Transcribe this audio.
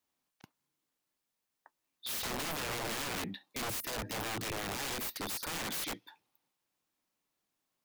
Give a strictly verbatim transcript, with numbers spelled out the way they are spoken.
So many are worried instead devoting their life to scholarship.